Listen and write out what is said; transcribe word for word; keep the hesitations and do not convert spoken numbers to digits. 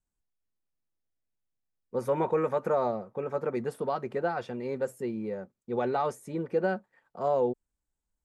بس هما كل فترة كل فترة بيدسوا بعض كده عشان ايه؟ بس ي... يولعوا السين كده. اه.